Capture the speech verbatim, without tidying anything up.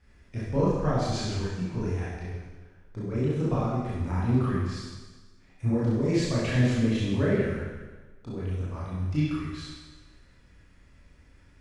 If both processes were equally active, the weight of the body could not increase, and were the waste by transformation greater, the weight of the body would decrease.